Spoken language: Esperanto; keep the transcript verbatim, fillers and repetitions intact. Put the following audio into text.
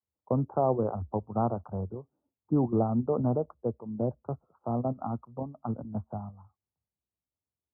Kontraŭe al populara kredo, tiu glando ne rekte konvertas salan akvon al nesala.